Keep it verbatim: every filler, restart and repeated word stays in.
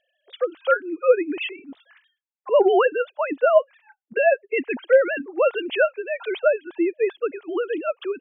from certain voting machines. Global Witness points out that its experiment wasn't just an exercise to see if Facebook is living up to its